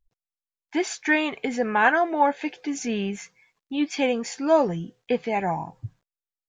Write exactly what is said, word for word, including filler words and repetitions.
This strain is a monomorphic disease, mutating slowly, if at all.